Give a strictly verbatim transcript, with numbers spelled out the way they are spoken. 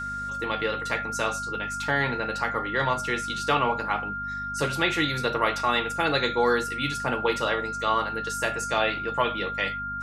they might be able to protect themselves until the next turn and then attack over your monsters. You just don't know what can happen. So just make sure you use it at the right time. It's kind of like a Gorz. If you just kind of wait till everything's gone and then just set this guy, you'll probably be okay.